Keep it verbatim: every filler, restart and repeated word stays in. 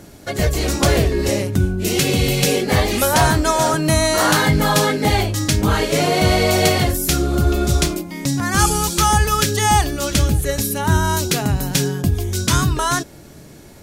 Manone manone mwa Yesu Anabukolu jelo yonsensanga